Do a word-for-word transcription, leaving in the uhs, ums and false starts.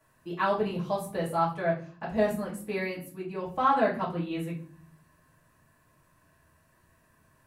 the Albany Hospice after a personal experience with your father a couple of years ago.